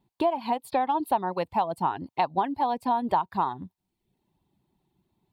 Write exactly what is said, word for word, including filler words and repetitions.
Get a head start on summer with Peloton at one peloton dot com.